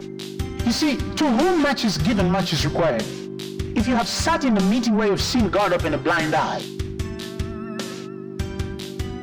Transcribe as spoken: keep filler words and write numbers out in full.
You see, to whom much is given, much is required. If you have sat in a meeting where you've seen God open a blind eye,